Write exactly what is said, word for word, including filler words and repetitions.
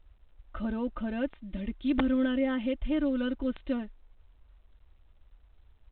खरोखरच धडकी भरवणारे आहेत हे रोलर कोस्टर.